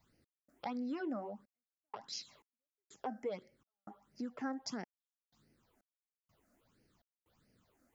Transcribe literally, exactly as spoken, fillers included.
And you know, touch is a bit you can't touch.